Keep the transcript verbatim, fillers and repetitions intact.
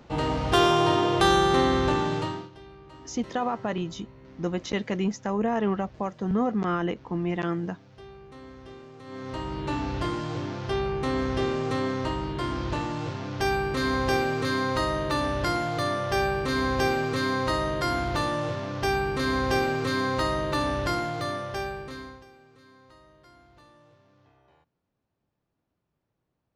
Si trova a Parigi, dove cerca di instaurare un rapporto normale con Miranda.